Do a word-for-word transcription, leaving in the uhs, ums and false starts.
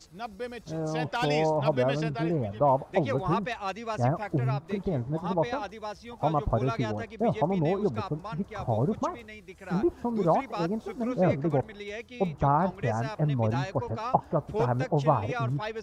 नब्बे में सैंतालीस नब्बे में सैंतालीस। देखिए वहाँ पे आदिवासी फैक्टर आप देखिए, वहाँ पे आदिवासियों का जो बोला गया था कि बीजेपी ने उसका अपमान किया, वो कुछ भी नहीं दिख रहा। दूसरी बात सूत्रों से खबर मिली है कि जो कांग्रेस है अपने विधायकों का फोर्थ तक छीन लिया और फाइव